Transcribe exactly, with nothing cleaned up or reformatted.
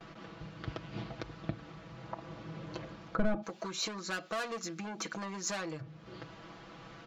Краб укусил за палец, бинтик навязали.